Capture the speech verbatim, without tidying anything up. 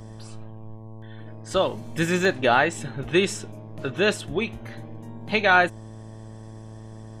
So this is it, guys, this this week. Hey guys.